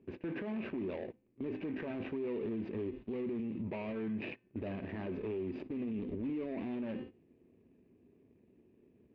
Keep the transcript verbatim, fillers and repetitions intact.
Mister Trash Wheel. Mister Trash Wheel is a floating barge that has a spinning wheel on it.